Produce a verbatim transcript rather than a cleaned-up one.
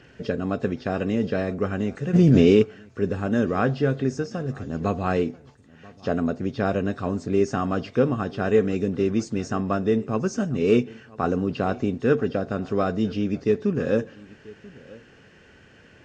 ජනමත විචාරණය ජයග්‍රහණය කරවීමේ ප්‍රධාන රාජ්‍යයක් ලෙස සැලකන බවයි. ජනමත විචාරණ කවුන්සිලේ සමාජික මහාචාර්ය මේගන් ඩේවිස් මේ සම්බන්ධයෙන් පවසන්නේ පළමු ජාතීන්ට ප්‍රජාතන්ත්‍රවාදී ජීවිතය තුළ